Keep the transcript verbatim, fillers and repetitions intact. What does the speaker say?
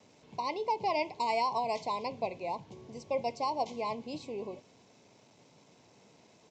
पानी का करंट आया और अचानक बढ़ गया, जिस पर बचाव अभियान भी शुरू हो